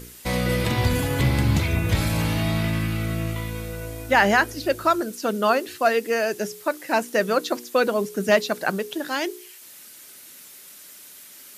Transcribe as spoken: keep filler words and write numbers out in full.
Ja, herzlich willkommen zur neuen Folge des Podcasts der Wirtschaftsförderungsgesellschaft am Mittelrhein.